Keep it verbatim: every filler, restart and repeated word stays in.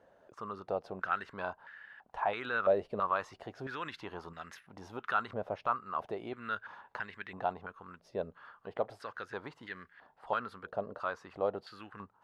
so eine Situation gar nicht mehr teile, weil ich genau weiß, ich kriege sowieso nicht die Resonanz. Das wird gar nicht mehr verstanden. Auf der Ebene kann ich mit denen gar nicht mehr kommunizieren. Und ich glaube, das ist auch ganz sehr wichtig im Freundes- und Bekanntenkreis, sich Leute zu suchen,